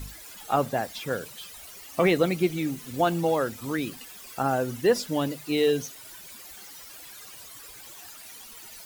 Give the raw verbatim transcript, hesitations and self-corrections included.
of that church. Okay, let me give you one more Greek. Uh, this one is